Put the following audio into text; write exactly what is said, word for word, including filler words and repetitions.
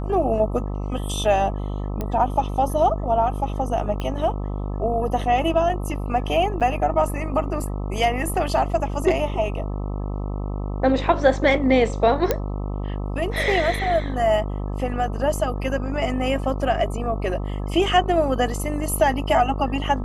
وما كنت مش مش عارفة احفظها ولا عارفة احفظ اماكنها. وتخيلي بقى انت في مكان بقالك اربع سنين برضو، يعني لسه مش عارفة تحفظي اي حاجة. انا مش حافظه اسماء الناس، فاهمه. بنتي مثلا في المدرسة وكده، بما ان هي فترة قديمة وكده، في حد من المدرسين لسه ليكي علاقة بيه لحد